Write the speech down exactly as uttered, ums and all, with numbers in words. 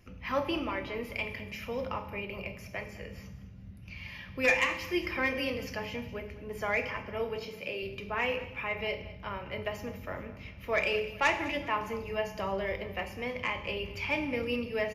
healthy margins, and controlled operating expenses. We are actually currently in discussions with Messari Capital, which is a Dubai private um, investment firm, for a five hundred thousand U S dollar investment at a ten million U S